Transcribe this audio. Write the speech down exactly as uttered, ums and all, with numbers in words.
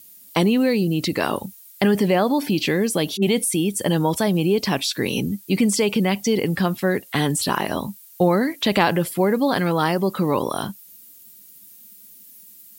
anywhere you need to go. And with available features like heated seats and a multimedia touchscreen, you can stay connected in comfort and style. Or check out an affordable and reliable Corolla.